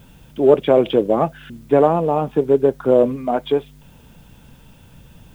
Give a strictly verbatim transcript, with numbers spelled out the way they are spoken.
orice altceva. De la an la an se vede că acest